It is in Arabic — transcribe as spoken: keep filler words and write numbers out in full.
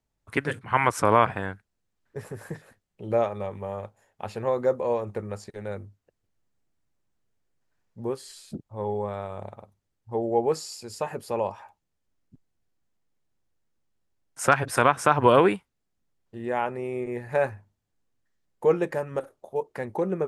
اكيد مش محمد صلاح يعني. لا لا، ما عشان هو جاب اه انترناسيونال. بص هو هو بص صاحب صلاح. صاحب صلاح صاحبه قوي. يعني ها، كل كان ما كان كل ما